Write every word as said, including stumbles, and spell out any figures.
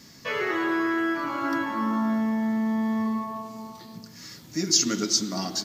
The instrument at St Mark's